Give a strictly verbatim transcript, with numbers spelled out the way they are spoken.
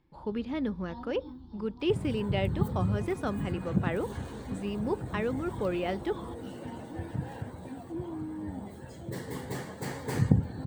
অসুবিধা নোহোৱাকৈ গোটেই চিলিণ্ডাৰটো সহজে চম্ভালিব পাৰোঁ, যি মোক আৰু মোৰ পৰিয়ালটোক